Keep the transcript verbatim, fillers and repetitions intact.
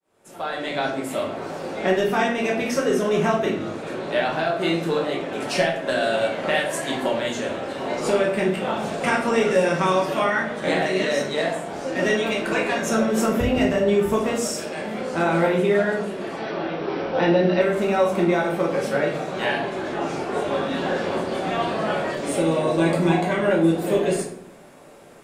five megapixel. And the five megapixel is only helping? They are helping to extract the depth information. So it can calculate the, how far yeah, it is? Yeah, yes. And then you can click on some, something and then you focus uh, right here. And then everything else can be out of focus, right? Yeah. So like my camera would focus